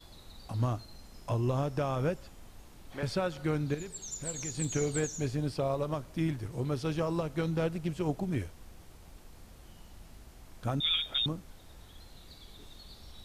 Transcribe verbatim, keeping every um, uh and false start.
Ama Allah'a davet mesaj gönderip herkesin tövbe etmesini sağlamak değildir. O mesajı Allah gönderdi, kimse okumuyor. Kan mı?